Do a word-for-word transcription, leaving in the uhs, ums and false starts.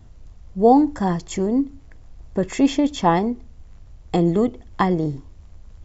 Wong Kah Chun Patricia Chan and Lut Ali